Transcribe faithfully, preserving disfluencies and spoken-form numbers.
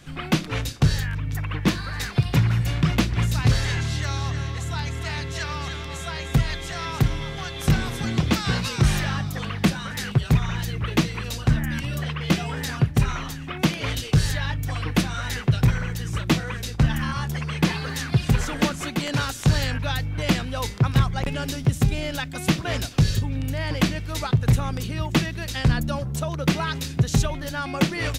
Under your skin like a splinter. Too nanny nigga, rock the Tommy Hill figure, and I don't tote a Glock to show that I'm a real